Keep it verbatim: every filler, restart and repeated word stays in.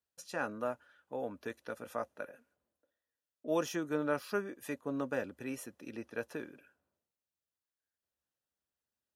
kända och omtyckta författare. År tjugohundrasju fick hon Nobelpriset i litteratur.